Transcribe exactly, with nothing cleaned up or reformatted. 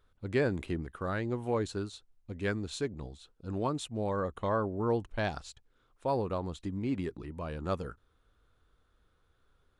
Again came the crying of voices, again the signals, and once more a car whirled past, followed almost immediately by another.